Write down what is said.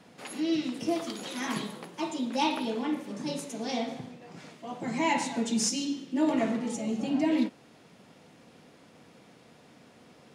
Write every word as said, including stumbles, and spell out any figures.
Mmm, Cookie County. I think that'd be a wonderful place to live. Well, perhaps, but you see, no one ever gets anything done in